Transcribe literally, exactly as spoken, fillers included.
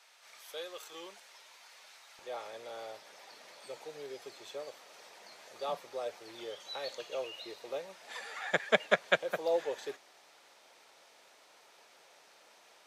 Vele groen. Ja, en uh, dan kom je weer tot jezelf. En daarvoor blijven we hier eigenlijk elke keer verlengen. En voorlopig zit